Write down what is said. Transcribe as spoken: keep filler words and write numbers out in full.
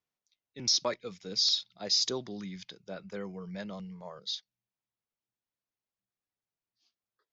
In spite of this, I still believed that there were men on Mars.